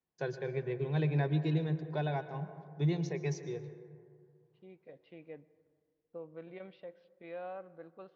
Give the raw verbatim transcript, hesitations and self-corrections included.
Search करके देख लूंगा, लेकिन अभी के लिए मैं तुक्का लगाता हूँ विलियम शेक्सपियर। ठीक है ठीक है, तो विलियम शेक्सपियर बिल्कुल